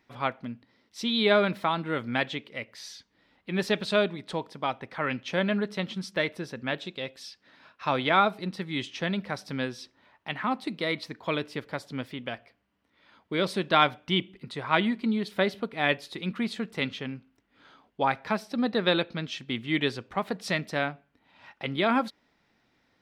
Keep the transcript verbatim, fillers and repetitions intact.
Hartman, C E O and founder of MagicX. In this episode, we talked about the current churn and retention status at MagicX, how Yav interviews churning customers, and how to gauge the quality of customer feedback. We also dive deep into how you can use Facebook ads to increase retention, why customer development should be viewed as a profit center, and Yav's